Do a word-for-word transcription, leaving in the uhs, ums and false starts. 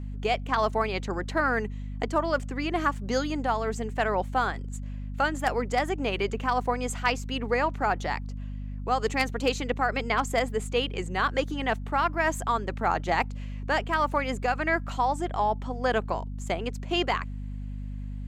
get California to return a total of three point five billion dollars in federal funds, funds that were designated to California's high-speed rail project. Well, the Transportation Department now says the state is not making enough progress on the project, but California's governor calls it all political, saying it's payback.